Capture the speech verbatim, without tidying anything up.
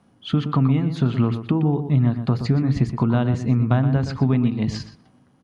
Sus comienzos los tuvo en actuaciones escolares en bandas juveniles.